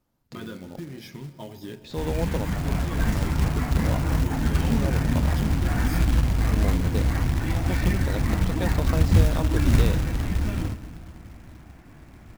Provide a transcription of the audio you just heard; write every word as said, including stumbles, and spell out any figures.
Madame Péméchon, Henriette. エピソードごとのパターンがあるのかなと思うので、そうするとね、ポッドキャスト再生アプリで